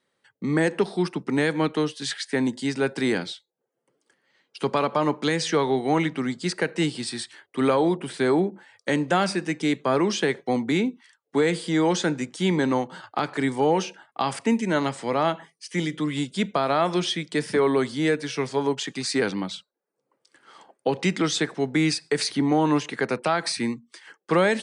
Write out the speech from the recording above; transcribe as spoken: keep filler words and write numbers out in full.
μέτοχους του πνεύματος της χριστιανικής λατρείας. Στο παραπάνω πλαίσιο αγωγών λειτουργικής κατήχησης του λαού του Θεού εντάσσεται και η παρούσα εκπομπή που έχει ως αντικείμενο ακριβώς αυτήν την αναφορά στη λειτουργική παράδοση και θεολογία της Ορθόδοξης Εκκλησίας μας. Ο τίτλος της εκπομπής «Ευσχημόνος και κατατάξιν» προέρχεται